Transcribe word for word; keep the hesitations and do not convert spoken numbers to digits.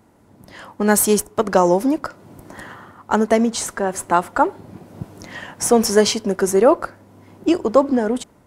У нас есть подголовник, анатомическая вставка, солнцезащитный козырек и удобная ручка.